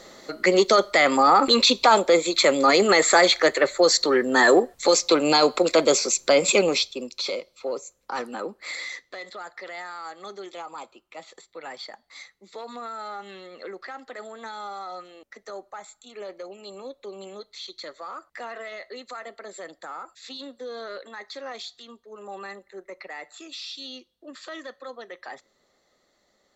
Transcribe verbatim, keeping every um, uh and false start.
gândit o temă incitantă, zicem noi, mesaj către fostul meu, fostul meu, puncte de suspensie, nu știm ce fost al meu, pentru a crea nodul dramatic, ca să spun așa. Vom uh, lucra împreună câte o pastilă de un minut, un minut și ceva, care îi va reprezenta, fiind uh, în același timp un moment de creație și un fel de probă de casă.